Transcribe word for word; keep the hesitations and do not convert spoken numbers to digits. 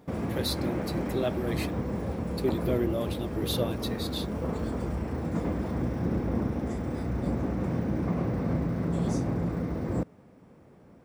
precedent in collaboration between a very large number of scientists.